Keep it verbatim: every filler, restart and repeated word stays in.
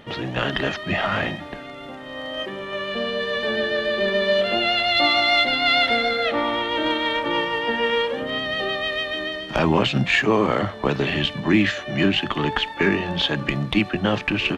Something I'd left behind. I wasn't sure whether his brief musical experience had been deep enough to survive.